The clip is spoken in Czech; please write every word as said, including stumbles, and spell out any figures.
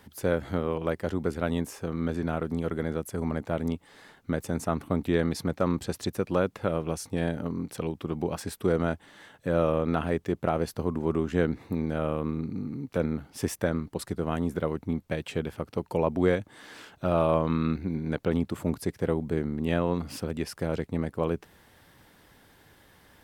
Lékařů bez hranic, mezinárodní organizace humanitární Médecins Sans Frontières. My jsme tam přes třicet let, vlastně celou tu dobu asistujeme na Haiti právě z toho důvodu, že ten systém poskytování zdravotní péče de facto kolabuje, neplní tu funkci, kterou by měl z hlediska, řekněme, kvalit.